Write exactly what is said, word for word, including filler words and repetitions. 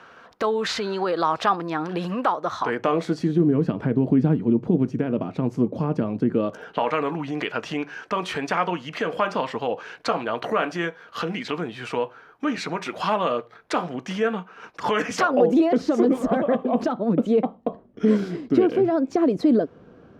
都是因为老丈母娘领导的好。对，当时其实就没有想太多，回家以后就迫不及待的把上次夸奖这个老丈人的录音给他听。当全家都一片欢笑的时候，丈母娘突然间很理智问一句说：“为什么只夸了丈母爹呢？”丈母爹什么词儿？丈母爹，就是非常家里最冷。